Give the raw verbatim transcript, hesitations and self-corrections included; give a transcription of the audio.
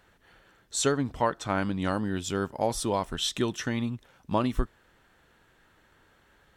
Serving part-time in the Army Reserve also offers skill training, money for